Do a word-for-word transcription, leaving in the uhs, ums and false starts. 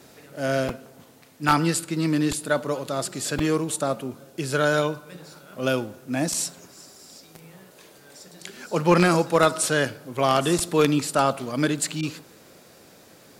náměstkyni ministra pro otázky seniorů státu Izrael Leu Ness, odborného poradce vlády Spojených států amerických